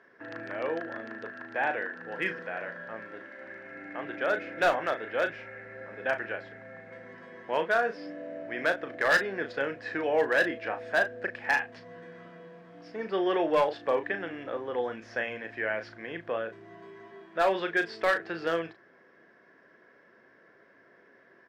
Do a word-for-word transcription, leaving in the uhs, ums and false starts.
No, I'm the batter. Well, he's the batter. I'm the... I'm the judge? No, I'm not the judge. I'm the Dapper Jester. Well, guys, we met the guardian of Zone two already, Japhet the Cat. Seems a little well-spoken and a little insane if you ask me, but that was a good start to Zone two.